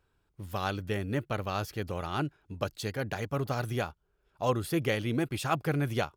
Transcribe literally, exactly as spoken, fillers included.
والدین نے پرواز کے دوران بچے کا ڈائپر اتار دیا اور اسے گیلی میں پیشاب کرنے دیا۔